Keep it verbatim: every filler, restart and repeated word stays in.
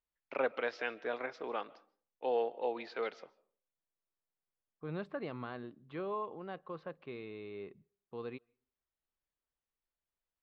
represente al restaurante o, o viceversa. Pues no estaría mal. Yo una cosa que podría